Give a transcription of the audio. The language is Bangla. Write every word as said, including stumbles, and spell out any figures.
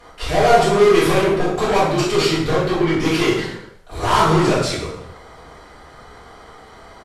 খেলা জুড়ে রেফারির পক্ষপাত দুষ্ট সিদ্ধান্তগুলি দেখে রাগ হয়ে যাচ্ছিল।